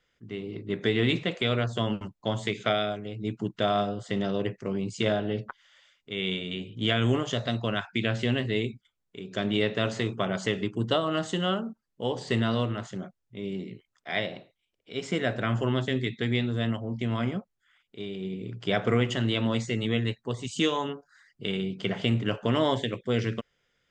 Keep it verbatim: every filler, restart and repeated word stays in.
de, de periodistas que ahora son concejales, diputados, senadores provinciales, eh, y algunos ya están con aspiraciones de eh, candidatarse para ser diputado nacional o senador nacional. Eh, eh, esa es la transformación que estoy viendo ya en los últimos años, eh, que aprovechan, digamos, ese nivel de exposición, eh, que la gente los conoce, los puede reconocer